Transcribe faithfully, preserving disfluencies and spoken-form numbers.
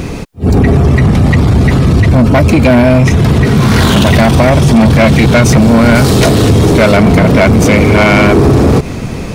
Selamat pagi guys, apa kabar? Semoga kita semua dalam keadaan sehat,